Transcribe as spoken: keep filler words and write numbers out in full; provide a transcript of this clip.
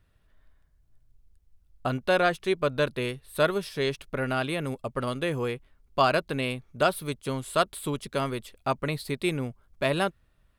ਅੰਤਰਰਾਸ਼ਟਰੀ ਪੱਧਰ ਤੇ ਸਰਵਸ਼੍ਰੇਸ਼ਠ ਪ੍ਰਣਾਲੀਆਂ ਨੂੰ ਅਪਣਾਉਂਦੇ ਹੋਏ ਭਾਰਤ ਨੇ ਦਸ ਵਿੱਚੋਂ ਸੱਤ ਸੂਚਕਾਂ ਵਿੱਚ ਆਪਣੀ ਸਥਿਤੀ ਨੂੰ ਪਹਿਲਾਂ